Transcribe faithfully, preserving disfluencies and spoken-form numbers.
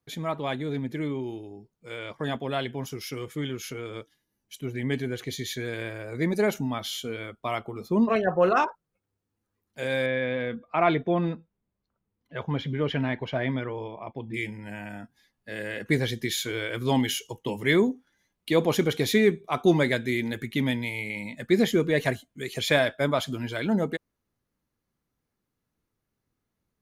σήμερα του Αγίου Δημητρίου. Ε, χρόνια πολλά λοιπόν στους φίλους, ε, στους Δημήτριδες και στις ε, Δήμητρες που μας ε, παρακολουθούν. Χρόνια πολλά. Ε, άρα λοιπόν έχουμε συμπληρώσει ένα εικοσαήμερο από την ε, ε, επίθεση της εβδόμης Οκτωβρίου και όπως είπες και εσύ, ακούμε για την επικείμενη επίθεση, η οποία έχει χερσαία επέμβαση των Ισραηλινών, η οποία